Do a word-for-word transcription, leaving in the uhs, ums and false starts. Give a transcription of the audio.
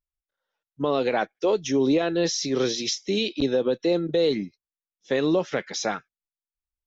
Malgrat tot, Juliana s'hi resistí i debaté amb ell, fent-lo fracassar.